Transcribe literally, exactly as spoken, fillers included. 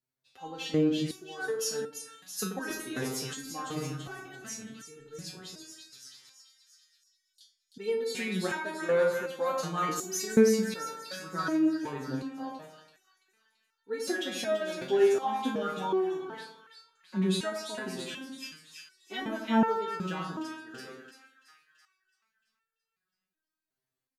publishing, esports, and supported fields, marketing, finance, and human resources. The industry's rapid growth has brought to light some serious concerns regarding employees' mental health. Research has shown that employees often work long hours, under stressful conditions, and with habits of job insecurity.